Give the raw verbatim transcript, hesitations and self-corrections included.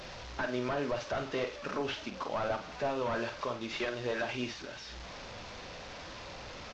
animal bastante rústico, adaptado a las condiciones de las islas.